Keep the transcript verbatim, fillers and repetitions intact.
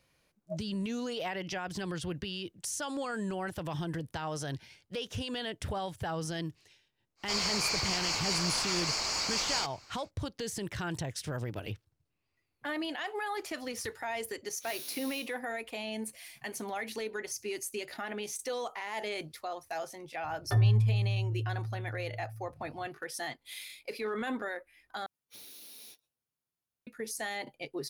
the newly added jobs numbers would be somewhere north of one hundred thousand. They came in at twelve thousand, and hence the panic has ensued. Michelle, help put this in context for everybody. I mean, I'm relatively surprised that despite two major hurricanes and some large labor disputes, the economy still added twelve thousand jobs, maintaining the unemployment rate at four point one percent. If you remember, um, percent it was